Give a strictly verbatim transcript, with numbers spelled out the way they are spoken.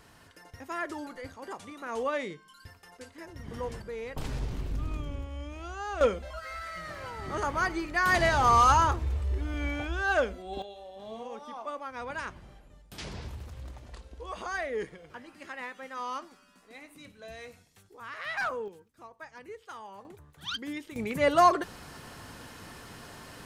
ไอ้ฟ้าดูไอ้เขาดับนี่มาเว้ยเป็นแท่งลงเบสเราสามารถยิงได้เลยเหรอโอ้คิปเปอร์มาไงวะน่ะโอ้ยอันนี้กี่คะแนนไปน้องอันนี้ให้สิบเลยว้าวของแปลกอันที่สองมีสิ่งนี้ในโลก